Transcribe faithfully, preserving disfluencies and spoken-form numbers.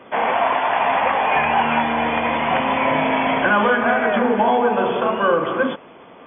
And I learned how to do them all in the suburbs. This